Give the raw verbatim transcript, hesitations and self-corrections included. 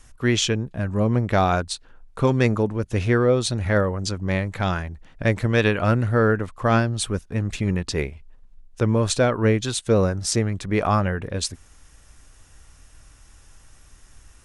Grecian, and Roman gods commingled with the heroes and heroines of mankind and committed unheard of crimes with impunity, the most outrageous villain seeming to be honored as the